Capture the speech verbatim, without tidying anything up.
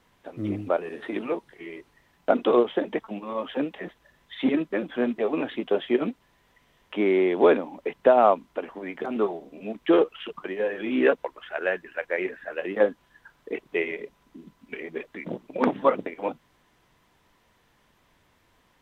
también mm. vale decirlo, que tanto docentes como no docentes sienten frente a una situación que, bueno, está perjudicando mucho su calidad de vida por los salarios, la caída salarial este, este muy fuerte. Como...